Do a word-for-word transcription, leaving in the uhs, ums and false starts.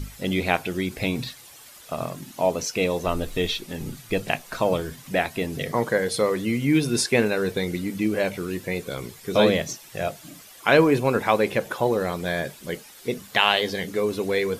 and you have to repaint um, all the scales on the fish and get that color back in there. Okay, so you use the skin and everything, but you do have to repaint them. Cause oh, I, yes. Yep. I always wondered how they kept color on that. Like, it dies and it goes away with